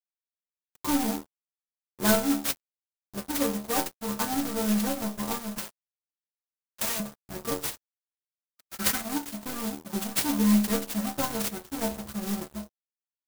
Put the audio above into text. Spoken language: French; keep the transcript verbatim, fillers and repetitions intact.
Comment la route, la courbe du poids pour aller devant les gens dans son orientation. D'accord? C'est celui qui connaît de beaucoup de méthodes qui lui paraissent plus appropriées.